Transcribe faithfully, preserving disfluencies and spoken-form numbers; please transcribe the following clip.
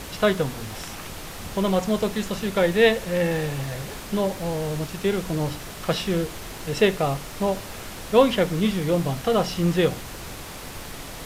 したいと思います。この松本キリスト集会で、えー、の用いているこの歌集聖歌のよんひゃくにじゅうよんばん「ただ信ぜよ」